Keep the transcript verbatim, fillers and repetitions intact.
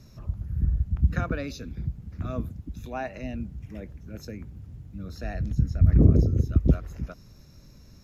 Combination of flat and, like, let's say, you know, satins and semi-glosses and stuff. That's the best.